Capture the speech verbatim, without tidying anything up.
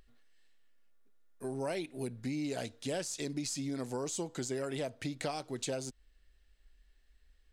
right would be, I guess, N B C Universal, because they already have Peacock, which has